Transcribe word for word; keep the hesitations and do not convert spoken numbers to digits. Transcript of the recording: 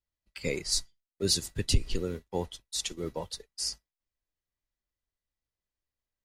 case was of particular importance to robotics.